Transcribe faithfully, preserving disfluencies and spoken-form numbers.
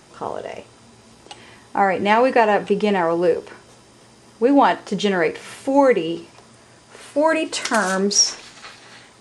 holiday. All right, now we've got to begin our loop. We want to generate forty, forty terms